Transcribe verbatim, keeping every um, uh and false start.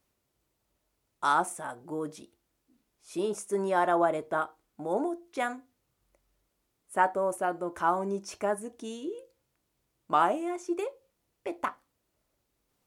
朝ごじ、寝室に現れたももちゃん。佐藤さんの顔に近づき、前足でペタ。